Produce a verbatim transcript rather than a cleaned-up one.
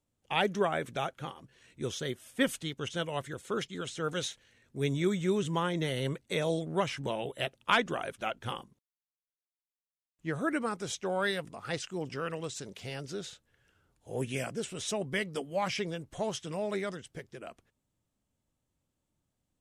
i drive dot com. You'll save fifty percent off your first year service when you use my name, Al Rushmo, at i drive dot com. You heard about the story of the high school journalists in Kansas? Oh, yeah, this was so big the Washington Post and all the others picked it up.